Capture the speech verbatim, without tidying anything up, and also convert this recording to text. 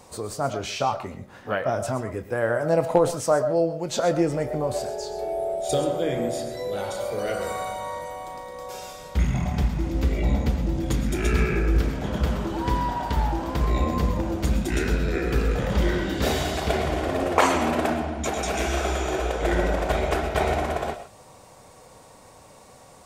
So it's not just shocking right. by the time we get there. And then, of course, it's like, well, which ideas make the most sense? Some things last forever.